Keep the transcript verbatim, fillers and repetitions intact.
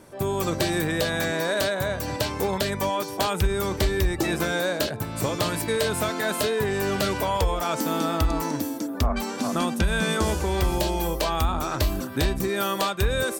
Tudo que vier, por mim pode fazer o que quiser. Só não esqueça que é seu meu coração. Não tenho culpa de te amar desse